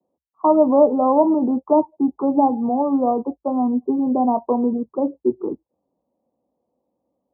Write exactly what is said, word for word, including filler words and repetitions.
However, lower middle class speakers had more erotic tendencies than upper middle class speakers.